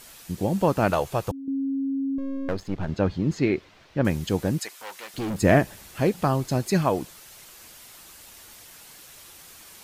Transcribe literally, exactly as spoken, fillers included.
廣播大樓發動有視頻就顯示一名做緊直播嘅記者喺爆炸之後